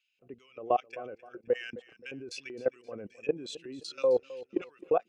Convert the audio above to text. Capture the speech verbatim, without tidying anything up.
to go into lockdown. It hurt bands tremendously and everyone in the industry. So, you know, reflecting